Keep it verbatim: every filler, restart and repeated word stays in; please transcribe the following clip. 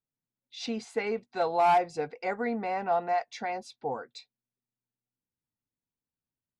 She saved the lives of every man on that transport.